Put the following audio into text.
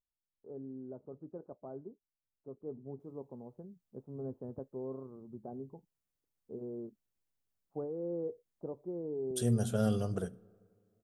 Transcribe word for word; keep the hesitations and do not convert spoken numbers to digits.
el actor Peter Capaldi, creo que muchos lo conocen, es un excelente actor británico. Eh, fue, creo Sí, que me suena el nombre.